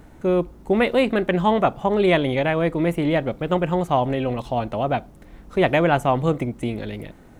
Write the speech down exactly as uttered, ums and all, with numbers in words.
คือกูไม่เอ้ยมันเป็นห้องแบบห้องเรียนอะไรอย่างเงี้ยก็ได้เว้ยกูไม่ซีเรียสแบบไม่ต้องเป็นห้องซ้อมในโรงละครแต่ว่าแบบคืออยากได้เวลาซ้อมเพิ่มจริงๆอะไรเงี้ย